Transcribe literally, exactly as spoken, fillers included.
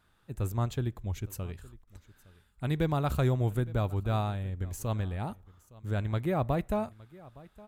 את הזמן שלי כמו שצריך. אני במהלך היום עובד בעבודה במשרה מלאה, ואני מגיע הביתה